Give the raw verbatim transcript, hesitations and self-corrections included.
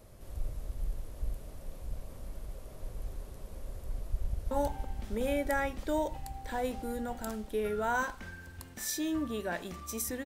の命題と対偶の関係は真偽が一致する